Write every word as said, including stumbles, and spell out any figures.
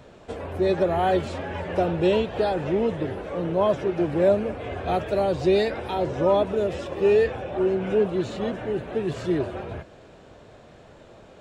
federais também que ajudam o nosso governo a trazer as obras que os municípios precisam.